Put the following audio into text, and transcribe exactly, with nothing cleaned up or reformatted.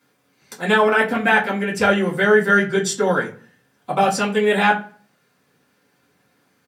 And now when I come back, I'm going to tell you a very, very good story about something that happened.